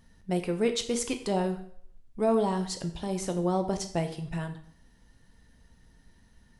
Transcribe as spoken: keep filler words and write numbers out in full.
Make a rich biscuit dough, roll out and place on a well-buttered baking pan.